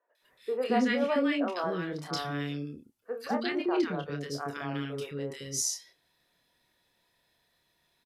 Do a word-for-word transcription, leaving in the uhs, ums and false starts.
Because I Because I feel feel like a like a lot of lot the of the time, time, because because I I think we think we talked talked about about this this before, I'm not okay with this.